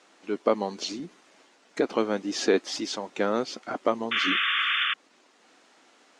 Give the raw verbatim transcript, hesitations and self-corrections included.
de Pamandzi, quatre-vingt-dix-sept six cent quinze à Pamandzi.